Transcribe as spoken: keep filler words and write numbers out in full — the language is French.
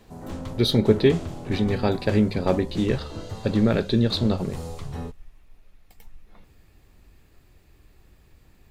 De son côté, le général Karim Karabekir a du mal à tenir son armée.